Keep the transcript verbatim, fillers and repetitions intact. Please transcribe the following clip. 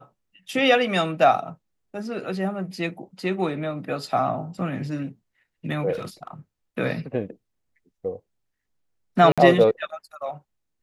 学业压力没有那么大，但是而且他们结果结果也没有比较差哦，重点是没有比较对，差。对，没错。那我们今天就先因为澳洲聊到这喽。